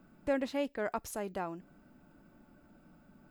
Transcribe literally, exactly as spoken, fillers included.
Turn the shaker upside down.